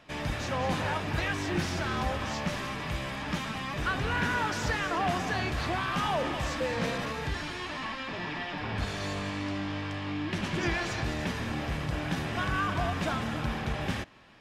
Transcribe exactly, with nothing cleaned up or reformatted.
So have messy sounds. I love San Jose crowds. Yeah. This is my hometown.